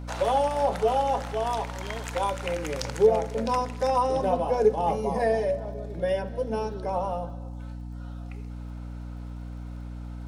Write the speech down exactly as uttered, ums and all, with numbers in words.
वाह वाह वाह, क्या कहेंगे। वो अपना काम करती है, मैं अपना काम।